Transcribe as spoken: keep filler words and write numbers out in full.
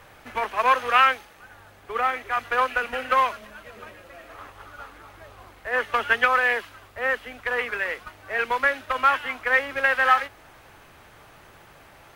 Por favor, Durán, Durán, campeón del mundo. Esto, señores, es increíble. El momento más increíble de la vida.